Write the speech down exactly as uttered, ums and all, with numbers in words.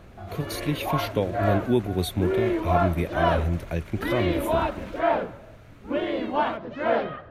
kürzlich verstorbenen Urgroßmutter haben wir allerhand alten Kram gefunden.